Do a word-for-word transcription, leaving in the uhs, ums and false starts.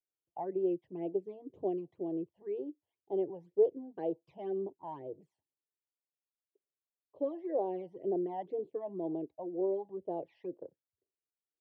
R D H Magazine twenty twenty-three, and it was written by Tim Ives. Close your eyes and imagine for a moment a world without sugar.